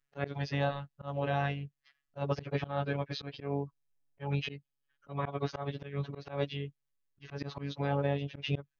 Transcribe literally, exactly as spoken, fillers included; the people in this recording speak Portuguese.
Mas eu comecei a, a namorar e estava bastante apaixonado. Era uma pessoa que eu realmente amava, gostava de estar junto, gostava de, de fazer as coisas com ela, né? A gente não tinha